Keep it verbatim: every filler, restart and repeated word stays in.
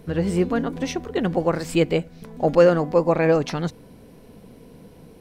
Pero decís, bueno, pero yo ¿por qué no puedo correr siete? O puedo no puedo correr ocho, no sé.